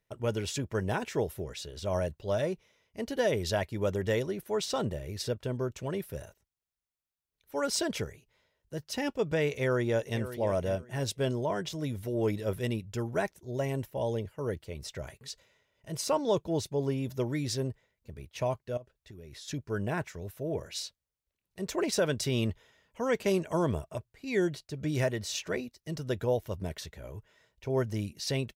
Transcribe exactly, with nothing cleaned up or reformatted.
Whether supernatural forces are at play in today's AccuWeather Daily for Sunday, September twenty-fifth. For a century, the Tampa Bay area in area, Florida area. has been largely void of any direct landfalling hurricane strikes, and some locals believe the reason can be chalked up to a supernatural force. In twenty seventeen, Hurricane Irma appeared to be headed straight into the Gulf of Mexico toward the Saint